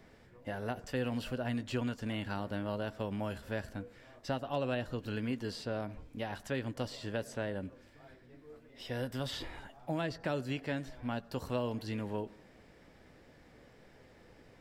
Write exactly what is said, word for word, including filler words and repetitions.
Ja, twee rondes voor het einde Jonathan ingehaald en we hadden echt wel een mooi gevecht. En we zaten allebei echt op de limiet, dus uh, ja, echt twee fantastische wedstrijden. Ja, het was een onwijs koud weekend, maar toch wel om te zien hoeveel